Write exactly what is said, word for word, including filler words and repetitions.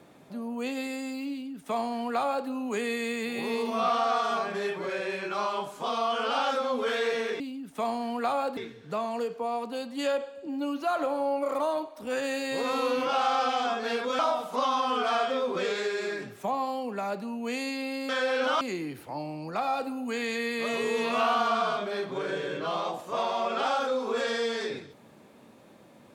Doué, font la douée. Ouah, déboué, l'enfant la douée. Font la douée. Dans le port de Dieppe, nous allons rentrer. Ouah, déboué, l'enfant la douée. Font la douée. Et font la douée. Ouah, déboué, l'enfant la douée.